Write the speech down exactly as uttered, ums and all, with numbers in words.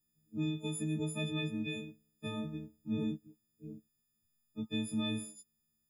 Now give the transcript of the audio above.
Eu posso me gostar de mais ninguém, sabe? Eu penso mais